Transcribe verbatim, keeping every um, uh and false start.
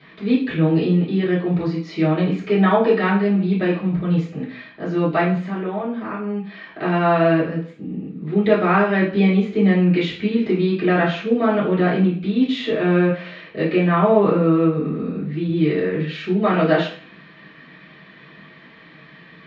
Entwicklung in ihre Kompositionen ist genau gegangen wie bei Komponisten. Also beim Salon haben äh, z- wunderbare Pianistinnen gespielt, wie Clara Schumann oder Annie Beach, äh, äh, genau äh, wie äh, Schumann oder